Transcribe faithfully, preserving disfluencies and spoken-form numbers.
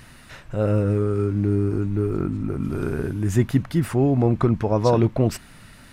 euh, le, le, le, les équipes qu'il faut, même pour avoir le conseil.